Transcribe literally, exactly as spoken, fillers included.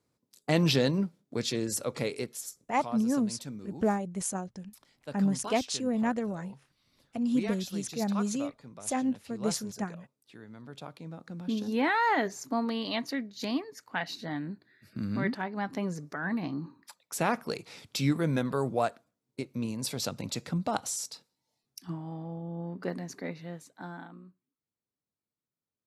engine, which is, okay, it's Bad causes news, something to move. replied the Sultan. The I must get you another part, wife. And he bade his Grand Vizier send for the Sultana. Do you remember talking about combustion? Yes, when we answered Jane's question, mm-hmm. we were talking about things burning. Exactly. Do you remember what it means for something to combust? Oh, goodness gracious. Um,